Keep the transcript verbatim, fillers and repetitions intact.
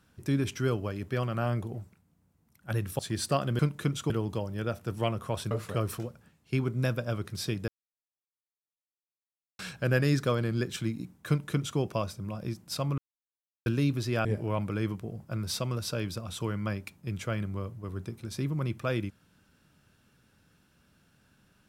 Do this drill where you'd be on an angle and he'd, so you're starting to couldn't, couldn't score it all goal and you'd have to run across and go for, go for it. He would never ever concede. And then he's going in literally couldn't couldn't score past him. Like he's, some of the levers he had yeah. were unbelievable, and the, some of the saves that I saw him make in training were, were ridiculous. Even when he played, he